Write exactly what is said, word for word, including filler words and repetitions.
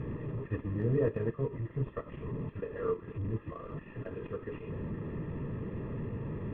It is nearly identical in construction to the Arab in Mismar and the Turkish East.